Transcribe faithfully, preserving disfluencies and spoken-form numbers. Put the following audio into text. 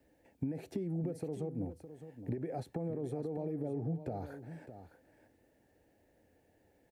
Nechtějí vůbec rozhodnout. Kdyby aspoň rozhodovali ve lhůtách.